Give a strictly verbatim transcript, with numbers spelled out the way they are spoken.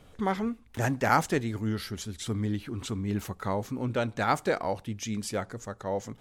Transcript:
machen, dann darf der die Rührschüssel zur Milch und zum Mehl verkaufen und dann darf der auch die Jeansjacke verkaufen